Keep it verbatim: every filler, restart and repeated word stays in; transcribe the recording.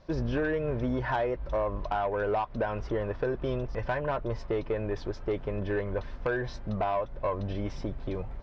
During the height of our lockdowns here in the Philippines. If I'm not mistaken, this was taken during the first bout of G C Q.